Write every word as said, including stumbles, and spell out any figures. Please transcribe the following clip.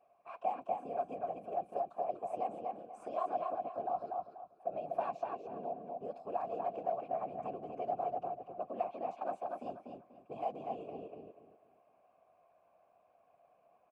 أحكام كثيرة فيها الفقه الإسلامي صيانة لحقوق الآخر، فما ينفعش إنه يدخل علينا كده وإحنا هنديله بإيدينا بعد كده، فكل إحنا مش هنثق فيه لهذه